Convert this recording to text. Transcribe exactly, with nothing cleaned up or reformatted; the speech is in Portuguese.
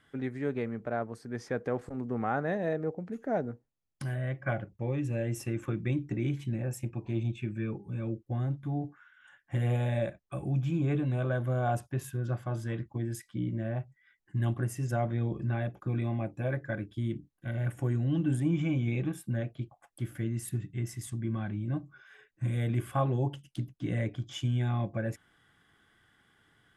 de videogame pra você descer até o fundo do mar, né? É meio complicado. É, cara, pois é, isso aí foi bem triste, né? Assim, porque a gente vê o- é, o quanto é, o dinheiro, né, leva as pessoas a fazer coisas que, né, não precisavam. Eu, na época eu li uma matéria, cara, que é, foi um dos engenheiros, né, que, que fez esse, esse submarino. É, ele falou que, que, que, é, que tinha, parece